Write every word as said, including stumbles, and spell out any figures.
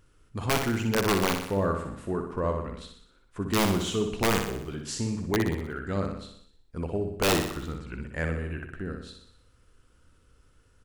The hunters never went far from Fort Providence, for game was so plentiful that it seemed waiting their guns, and the whole bay presented an animated appearance.